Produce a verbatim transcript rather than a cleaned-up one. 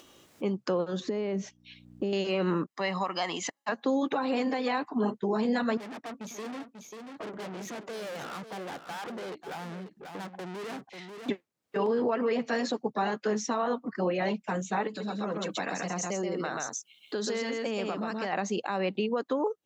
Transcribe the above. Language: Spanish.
Entonces, eh, pues organiza tu, tu agenda ya, como tú vas en la mañana para piscina, piscina, organízate hasta la tarde, la, la comida. Yo, yo igual voy a estar desocupada todo el sábado porque voy a descansar, entonces aprovecho para hacer aseo y demás. Entonces, eh, vamos a quedar así, averigua tú